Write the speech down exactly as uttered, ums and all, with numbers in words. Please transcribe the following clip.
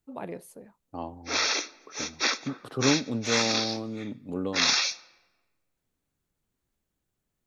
말이었어요. 아 그래요. 음 졸음 운전은 물론